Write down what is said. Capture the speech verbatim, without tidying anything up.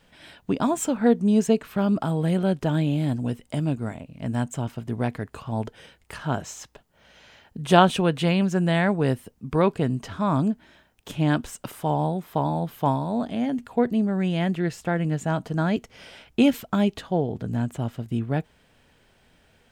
We also heard music from Alela Diane with Emigre, and that's off of the record called Cusp. Joshua James in there with Broken Tongue, Camp's Fall, Fall, Fall, and Courtney Marie Andrews starting us out tonight, If I Told, and that's off of the record.